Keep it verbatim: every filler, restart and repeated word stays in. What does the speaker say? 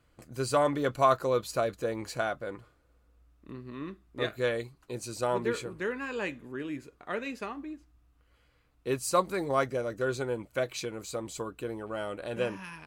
the zombie apocalypse type things happen. Mm-hmm. Yeah. Okay, it's a zombie they're, show. They're not like really. Are they zombies? It's something like that. Like there's an infection of some sort getting around, and then ah.